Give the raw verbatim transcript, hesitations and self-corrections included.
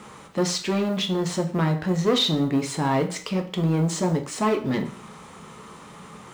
The strangeness of my position, besides, kept me in some excitement.